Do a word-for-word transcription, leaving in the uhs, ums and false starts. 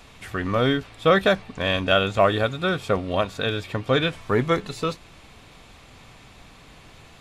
remove. So okay, and that is all you have to do. So once it is completed, reboot the system.